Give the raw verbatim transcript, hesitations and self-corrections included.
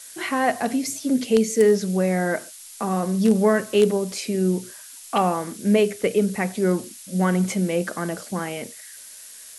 Ha- have you seen cases where um, you weren't able to um, make the impact you're wanting to make on a client